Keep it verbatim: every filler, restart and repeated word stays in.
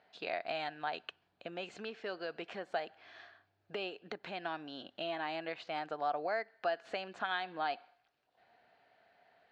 here, and like it makes me feel good because like they depend on me, and I understand it's a lot of work, but at the same time, like